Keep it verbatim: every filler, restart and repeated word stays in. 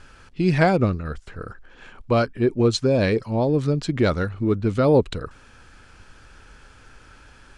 He had unearthed her, but it was they, all of them together, who had developed her.